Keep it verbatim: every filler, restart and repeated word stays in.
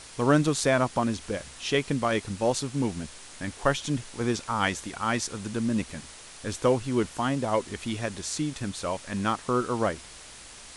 Lorenzo sat up on his bed, shaken by a convulsive movement, and questioned with his eyes the eyes of the Dominican, as though he would find out if he had deceived himself and not heard aright.